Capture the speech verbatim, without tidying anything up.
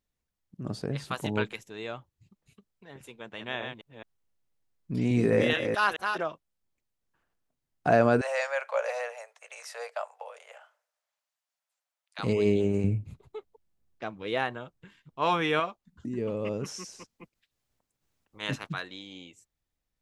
No sé, Es fácil para supongo el que que estudió. El cincuenta y nueve. ni Fidel idea. Castro. Además, déjeme ver cuál es el gentilicio de Camboya. Camboyín. Eh, Camboyano. Obvio. Dios. Mesa feliz.